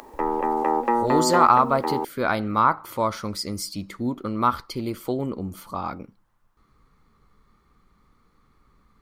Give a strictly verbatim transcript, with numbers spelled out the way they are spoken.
Rosa arbeitet für ein Marktforschungsinstitut und macht Telefonumfragen.